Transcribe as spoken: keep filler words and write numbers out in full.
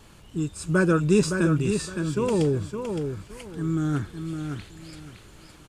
It's better this better than this. this than so, this. so I'm, uh, I'm uh,